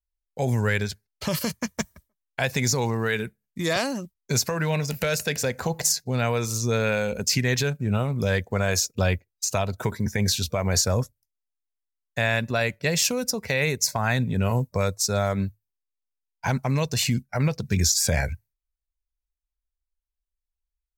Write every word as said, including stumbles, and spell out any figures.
Overrated. I think it's overrated. Yeah. It's probably one of the first things I cooked when I was uh, a teenager, you know, like when I like started cooking things just by myself. And like, yeah, sure, it's okay. It's fine, you know, but um, I'm I'm not the huge, I'm not the biggest fan.